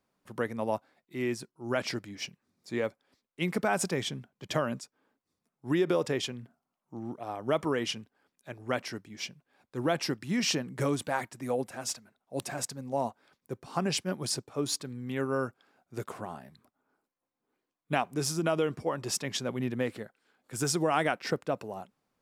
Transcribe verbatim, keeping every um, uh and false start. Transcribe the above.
for breaking the law is retribution. So you have incapacitation, deterrence, rehabilitation, uh, reparation, and retribution. The retribution goes back to the Old Testament, Old Testament law. The punishment was supposed to mirror the crime. Now, this is another important distinction that we need to make here, because this is where I got tripped up a lot.